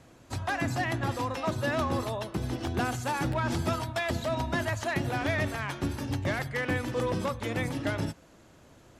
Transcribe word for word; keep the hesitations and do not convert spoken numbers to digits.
Parecen adornos de oro, las aguas con un beso humedecen la arena, que aquel embrujo tiene encanto.